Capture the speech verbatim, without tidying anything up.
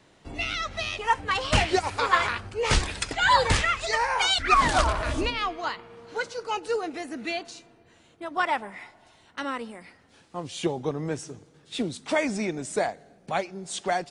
Now, bitch! Get off my hair, you slut! No, not in the face! Now what? What you gonna do, Invisible bitch? No, whatever. I'm out of here. I'm sure gonna miss her. She was crazy in the sack, biting, scratching.